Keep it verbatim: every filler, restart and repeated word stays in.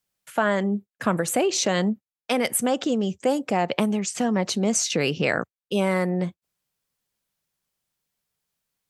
fun conversation. And it's making me think of, and there's so much mystery here in